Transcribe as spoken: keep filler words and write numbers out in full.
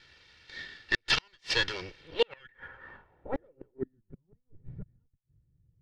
And Thomas said to him, Lord,